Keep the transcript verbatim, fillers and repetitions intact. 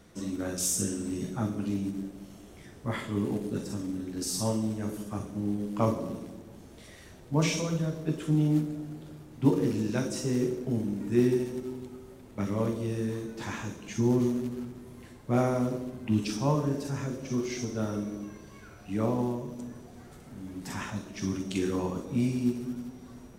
ويسر لي أمري واحلل عقدة من لسانی یفقهوا قولی. ما شاید بتونیم دو علت عمده برای تهجر و دوچار تهجر شدن یا تهجرگرایی